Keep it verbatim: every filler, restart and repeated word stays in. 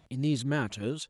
In these matters,